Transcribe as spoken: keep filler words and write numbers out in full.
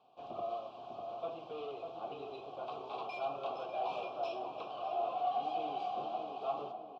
कतिपय हामीले देखेका छौँ राम्रो राम्रो गायकहरू